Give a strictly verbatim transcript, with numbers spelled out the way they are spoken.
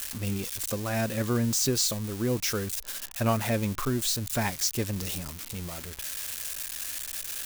me if the lad ever insists on the real truth and on having proofs and facts given to him," he muttered.